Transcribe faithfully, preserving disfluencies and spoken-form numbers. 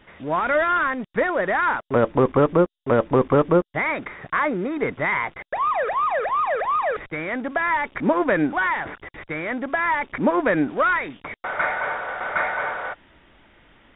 Water on. Fill it up. Boop, boop, boop, boop, boop, boop, boop, boop. Thanks. I needed that. Stand back. Moving left. Stand back. Moving right.